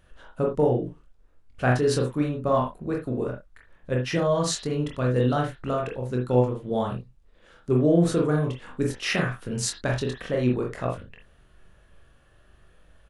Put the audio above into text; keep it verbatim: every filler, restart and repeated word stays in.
A bowl, platters of green bark wickerwork, a jar stained by the lifeblood of the god of wine. The walls around with chaff and spattered clay were covered.